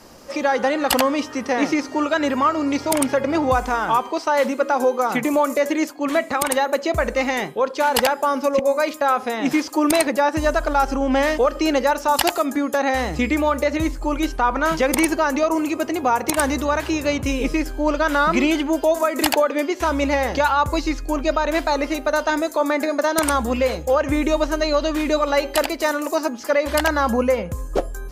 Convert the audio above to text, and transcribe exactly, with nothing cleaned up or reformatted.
की राजधानी लखनऊ में स्थित है। इस स्कूल का निर्माण उन्नीस सौ उनसठ में हुआ था। आपको शायद ही पता होगा। सिटी मोंटेसरी स्कूल में अट्ठावन हजार बच्चे पढ़ते हैं और चार हजार पाँच सौ लोगों का स्टाफ है। इस स्कूल में एक हजार से ज्यादा क्लासरूम है और तीन हजार सात सौ कंप्यूटर है। सिटी मोंटेसरी स्कूल की स्थापना जगदीश गांधी और उनकी पत्नी भारती गांधी द्वारा की गई थी। इस स्कूल का नाम Guinness book of world record में भी शामिल है। क्या आपको इस स्कूल के बारे में पहले से ही पता था? हमें कॉमेंट में बताना ना भूले और वीडियो पसंद आई हो तो वीडियो को लाइक करके चैनल को सब्सक्राइब करना ना भूले।